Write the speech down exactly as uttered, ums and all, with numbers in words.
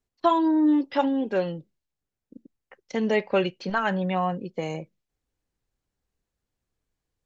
성평등, 젠더 이퀄리티나 아니면 이제